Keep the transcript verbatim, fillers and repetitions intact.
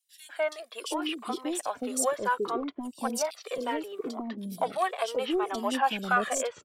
die ursprünglich aus den U S A kommt und jetzt in Berlin wohnt. Obwohl Englisch meine Muttersprache ist,